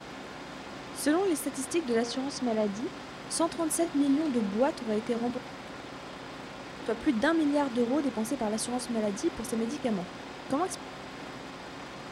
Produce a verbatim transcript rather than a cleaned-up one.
Selon les statistiques de l'assurance maladie, cent trente-sept millions de boîtes auraient été remboursées, soit plus d'un milliard d'euros dépensés par l'assurance maladie pour ces médicaments. Comment expliquer